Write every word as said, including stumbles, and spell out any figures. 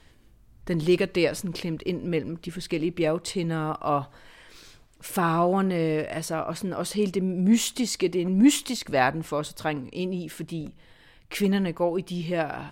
Den ligger der sådan klemt ind mellem de forskellige bjergtinder og farverne, altså og sådan også hele det mystiske. Det er en mystisk verden for os at trænge ind i, fordi kvinderne går i de her